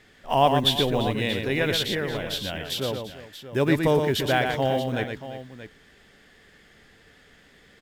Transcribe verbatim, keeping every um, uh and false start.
Auburn still won the game, but they got a scare last night. So they'll be focused back home when they